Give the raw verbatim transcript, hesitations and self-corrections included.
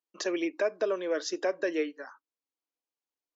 Responsabilitat de la Universitat de Lleida.